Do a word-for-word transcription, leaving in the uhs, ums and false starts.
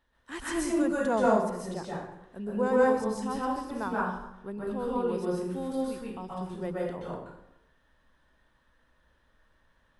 At him good dogs, says Jack, and the word was out of his mouth when Coley was in full sweep after the red dog.